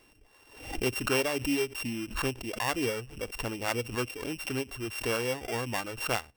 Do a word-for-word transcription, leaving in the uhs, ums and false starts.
It's a great idea to print the audio that's coming out of the virtual instrument to a stereo or a mono track.